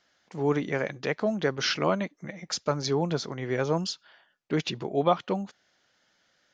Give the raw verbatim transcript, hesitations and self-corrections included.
wurde ihre Entdeckung der beschleunigten Expansion des Universums durch die Beobachtung